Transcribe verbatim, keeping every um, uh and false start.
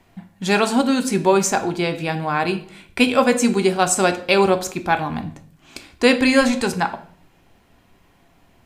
že rozhodujúci boj sa udeje v januári, keď o veci bude hlasovať Európsky parlament. To je príležitosť na